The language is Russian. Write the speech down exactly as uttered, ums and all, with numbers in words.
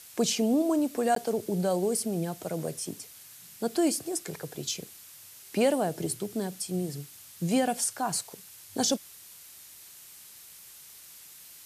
Почему манипулятору удалось меня поработить? На то есть несколько причин. Первое – преступный оптимизм. Вера в сказку. Наша